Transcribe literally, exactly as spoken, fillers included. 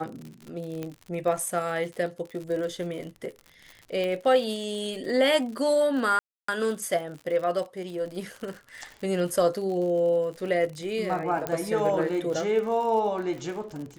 mi, mi passa il tempo più velocemente. E poi leggo, ma non sempre, vado a periodi. Quindi non so, tu, tu leggi? Ma Hai la guarda, passione per io la lettura? leggevo, leggevo tantissimo.